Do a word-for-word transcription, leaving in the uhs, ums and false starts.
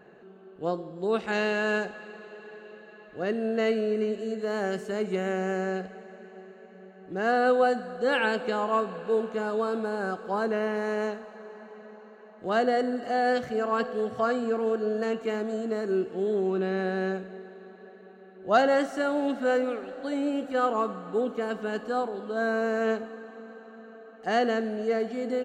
والضحى والليل إذا سجى ما ودعك ربك وما قلى وللآخرة خير لك من الأولى ولسوف يعطيك ربك فترضى ألم يجدك